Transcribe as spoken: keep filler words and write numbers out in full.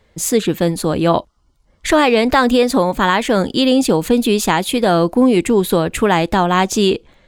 四十分左右。受害人当天从法拉盛一零九分局辖区的公寓住所出来倒垃圾，